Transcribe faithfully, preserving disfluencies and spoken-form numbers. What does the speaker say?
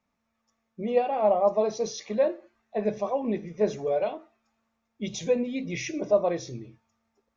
Mi ara ɣreɣ aḍris aseklan, ad afeɣ awennit di tazwara, yettban-iyi-d icemmet aḍris-nni.